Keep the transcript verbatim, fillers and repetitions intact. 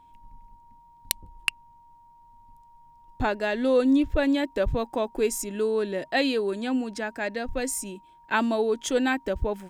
Pagalo nyiƒe nye teƒe kɔkɔe si lowo le eye wònye modzakaɖeƒe si amewo tsona teƒe